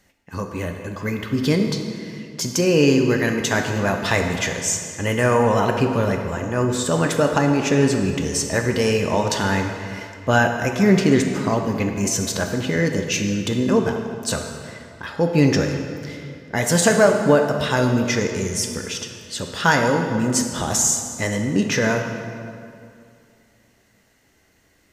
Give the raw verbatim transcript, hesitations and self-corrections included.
I hope you had a great weekend. Today we're going to be talking about PyMetriz. And I know a lot of people are like, well, I know so much about PyMetriz, we do this every day, all the time. But I guarantee there's probably going to be some stuff in here that you didn't know about. So I hope you enjoy it. Alright, so let's talk about what a PyoMetra is first. So Pyo means pus, and then Metra